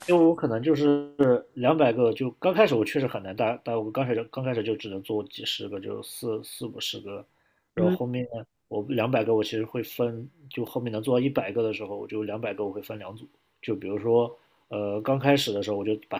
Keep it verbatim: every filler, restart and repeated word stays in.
因为我可能就是两百个，就刚开始我确实很难，大大我刚开始刚开始就只能做几十个，就四四五十个，然后后面我两百个我其实会分，就后面能做到一百个的时候，我就两百个我会分两组，就比如说呃刚开始的时候我就把